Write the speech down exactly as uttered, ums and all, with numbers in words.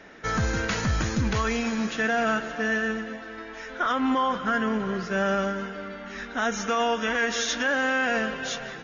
با این که رفته اما هنوزم از داغ عشقش